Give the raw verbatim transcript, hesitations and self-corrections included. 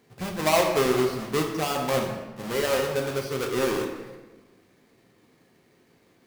people out there with some big time money, and they are in the Minnesota area,